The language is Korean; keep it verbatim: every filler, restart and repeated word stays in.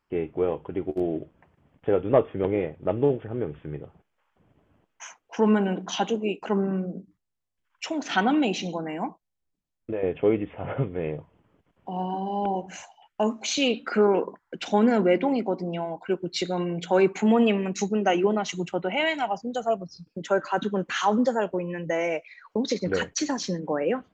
게 있고요. 그리고 제가 누나 두 명에 남동생 한 명 있습니다. 그러면은 가족이 그럼 총 사남매이신 거네요? 네, 저희 집 사남매예요. 아, 아, 혹시 그 저는 외동이거든요. 그리고 지금 저희 부모님은 두 분 다 이혼하시고 저도 해외 나가서 혼자 살고 있어요. 저희 가족은 다 혼자 살고 있는데 혹시 지금 네. 같이 사시는 거예요?